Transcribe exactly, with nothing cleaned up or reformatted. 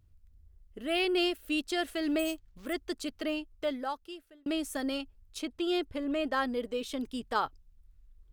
रे ने फीचर फिल्में, वृत्तचित्रें ते लौह्‌की फिल्में सनै छित्तिएं फिल्में दा निर्देशन कीता।